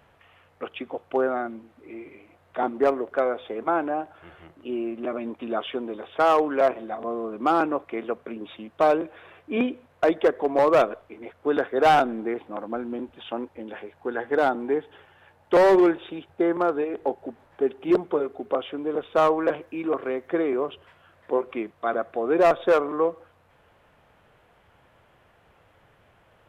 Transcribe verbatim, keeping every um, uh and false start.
los chicos puedan eh, cambiarlos cada semana, uh-huh. y la ventilación de las aulas, el lavado de manos, que es lo principal, y hay que acomodar en escuelas grandes, normalmente son en las escuelas grandes, todo el sistema de del tiempo de ocupación de las aulas y los recreos, porque para poder hacerlo